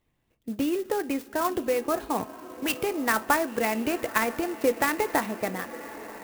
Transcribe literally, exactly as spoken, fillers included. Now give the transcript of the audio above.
ᱰᱤᱞ ᱫᱚ ᱰᱤᱥᱠᱟᱣᱩᱱᱴ ᱵᱮᱜᱚᱨ ᱦᱚᱸ ᱢᱤᱫᱴᱮᱱ ᱱᱟᱯᱟᱭ ᱵᱨᱮᱱᱰᱮᱰ ᱟᱭᱴᱮᱢ ᱪᱮᱛᱟᱱ ᱨᱮ ᱛᱟᱦᱮᱸ ᱠᱟᱱᱟ ᱾